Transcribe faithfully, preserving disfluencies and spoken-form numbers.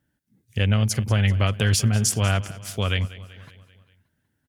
Yeah, no one's complaining about their cement slab flooding.